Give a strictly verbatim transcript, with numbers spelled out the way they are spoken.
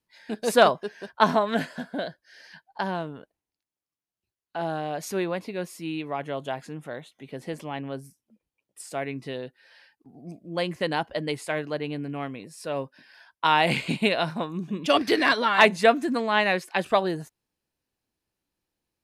So, um, um, uh, so we went to go see Roger L. Jackson first because his line was starting to lengthen up, and they started letting in the normies. So I um, jumped in that line. I jumped in the line. I was I was probably the